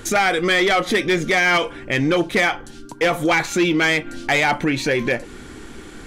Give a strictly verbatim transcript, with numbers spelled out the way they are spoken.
Excited, man. Y'all check this guy out and no cap F Y C, man. Hey, I appreciate that.